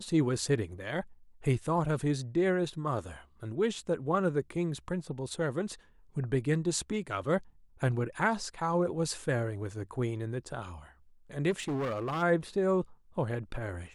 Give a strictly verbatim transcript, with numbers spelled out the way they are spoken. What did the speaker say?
As he was sitting there, he thought of his dearest mother, and wished that one of the king's principal servants would begin to speak of her, and would ask how it was faring with the queen in the tower, and if she were alive still, or had perished.